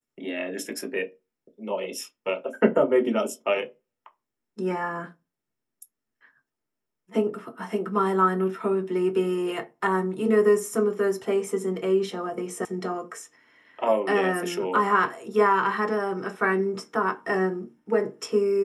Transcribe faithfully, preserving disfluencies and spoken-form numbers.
Yeah, this looks a bit noise, but maybe that's about it. Yeah. I think I think my line would probably be, um, you know, there's some of those places in Asia where they sell some dogs. Oh yeah, for Um, I sure. had yeah, I had um, a friend that um went to